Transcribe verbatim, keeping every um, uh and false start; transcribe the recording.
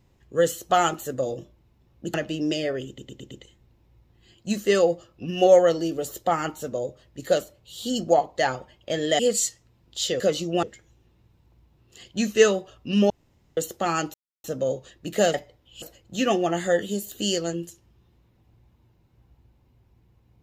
responsible. We want to be married. You feel morally responsible because he walked out and left his children because you want. You feel more responsible because you don't want to hurt his feelings.